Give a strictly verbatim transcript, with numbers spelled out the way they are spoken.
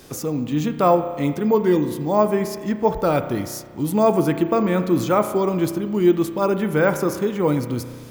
Ação digital entre modelos móveis e portáteis. Os novos equipamentos já foram distribuídos para diversas regiões do estado.